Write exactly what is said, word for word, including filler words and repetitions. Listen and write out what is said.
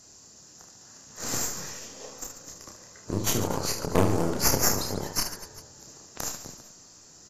Ничего, с тобой можно совсем смириться.